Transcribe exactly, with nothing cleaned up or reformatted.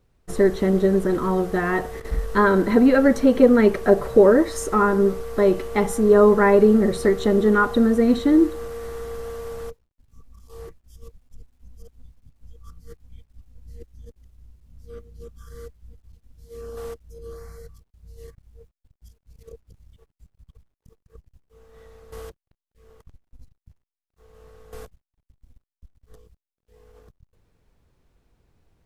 search engines and all of that. Um, have you ever taken like a course on like S E O writing or search engine optimization?